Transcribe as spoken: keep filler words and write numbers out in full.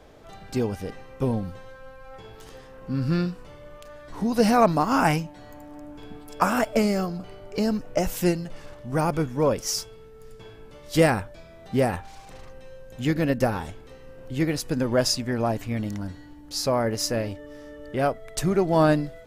Deal with it. Boom. Mm-hmm. Who the hell am I? I am M. Effin Robert Royce. Yeah. Yeah. You're gonna die. You're gonna spend the rest of your life here in England. Sorry to say. Yep. Two to one.